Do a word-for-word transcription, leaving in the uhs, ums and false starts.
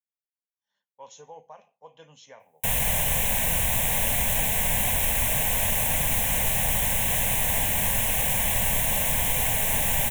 Qualsevol part pot denunciar-lo.